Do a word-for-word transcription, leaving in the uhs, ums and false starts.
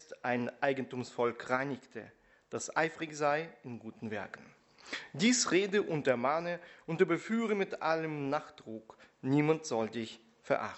ein Eigentumsvolk reinigte, das eifrig sei in guten Werken. Dies rede und ermahne und überführe mit allem Nachdruck, niemand soll dich verachten.